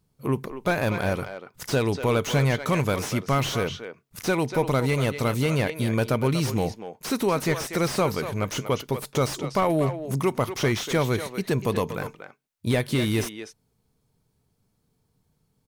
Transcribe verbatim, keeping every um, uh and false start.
lub P M R w celu polepszenia konwersji paszy, w celu poprawienia trawienia i metabolizmu w sytuacjach stresowych, np. podczas upału, w grupach przejściowych i tym podobne. Jakie jest